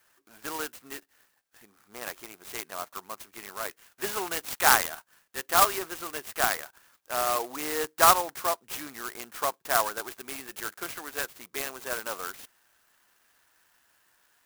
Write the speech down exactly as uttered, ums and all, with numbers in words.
man, I can't even say it now after months of getting it right, Vizhlnitskaya, Natalia Vizhlnitskaya, uh, with Donald Trump Junior in Trump Tower. That was the meeting that Jared Kushner was at, Steve Bannon was at, and others.